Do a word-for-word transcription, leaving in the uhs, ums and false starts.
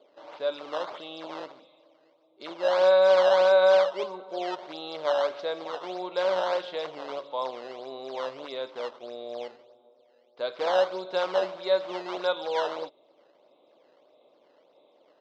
المصير إذا ألقوا فيها سمعوا لها شهيقا وهي تفور تكاد تميز من الغيظ